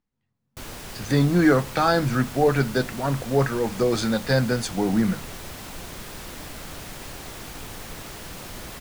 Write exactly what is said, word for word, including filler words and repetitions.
The New York Times reported that one quarter of those in attendance were women.